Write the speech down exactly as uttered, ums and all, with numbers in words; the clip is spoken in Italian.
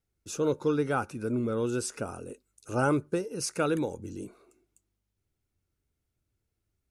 Sono collegati da numerose scale, rampe e scale mobili.